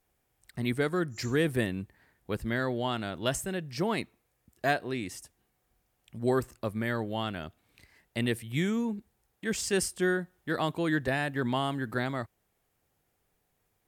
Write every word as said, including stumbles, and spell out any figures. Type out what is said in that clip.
and you've ever driven with marijuana, less than a joint at least, worth of marijuana, and if you, your sister, your uncle, your dad, your mom, your grandma,